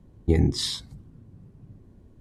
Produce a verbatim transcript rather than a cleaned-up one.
inconvenience